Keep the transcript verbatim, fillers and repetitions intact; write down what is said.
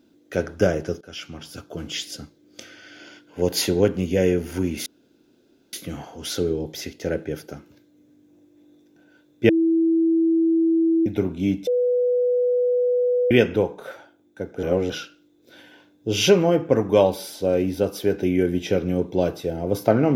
когда этот кошмар закончится. Вот сегодня я и выясню у своего психотерапевта. И другие. Привет, док. Как поживаешь? С женой поругался из-за цвета ее вечернего платья, а в остальном